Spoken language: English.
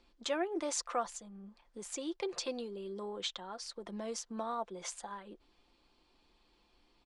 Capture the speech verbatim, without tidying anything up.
During this crossing, the sea continually launched us with the most marvelous sight.